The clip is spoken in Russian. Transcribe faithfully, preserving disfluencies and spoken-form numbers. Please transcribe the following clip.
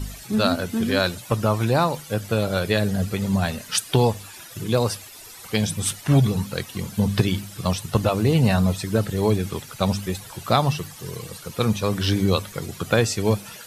Да, mm-hmm. это реальность. Подавлял это реальное понимание, что являлось, конечно, спудом таким внутри, потому что подавление, оно всегда приводит вот к тому, что есть такой камушек, с которым человек живет, как бы пытаясь его